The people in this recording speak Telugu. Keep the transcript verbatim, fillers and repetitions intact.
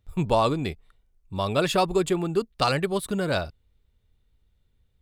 బాగుంది. మంగలి షాపుకొచ్చే ముందు తలంటి పోస్కున్నారా?